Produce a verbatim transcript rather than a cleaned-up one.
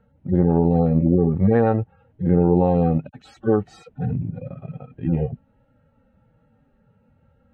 You're going to rely on the word of man. You're going to rely on experts and, uh, you know,